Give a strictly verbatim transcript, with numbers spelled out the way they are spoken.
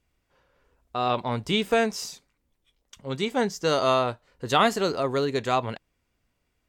Um, on defense, on defense, the uh, the Giants did a, a really good job on